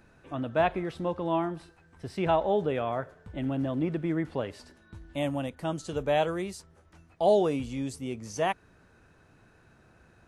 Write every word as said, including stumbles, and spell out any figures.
on the back of your smoke alarms to see how old they are and when they'll need to be replaced. And when it comes to the batteries, always use the exact